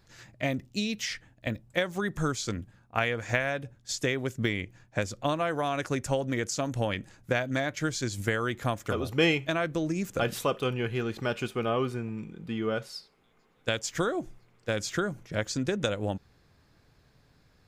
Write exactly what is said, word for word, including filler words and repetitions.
And each and every person I have had stay with me has unironically told me at some point that mattress is very comfortable. That was me. And I believe that. I slept on your Helix mattress when I was in the U S. That's true. That's true. Jackson did that at one point.